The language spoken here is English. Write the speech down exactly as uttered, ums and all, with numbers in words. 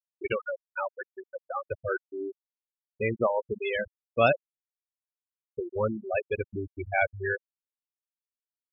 We don't know how Richard has gone to part two. Names are all up in the air, but the one light bit of news we have here